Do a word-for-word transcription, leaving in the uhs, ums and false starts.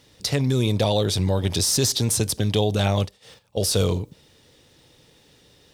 ten million dollars in mortgage assistance that's been doled out. Also,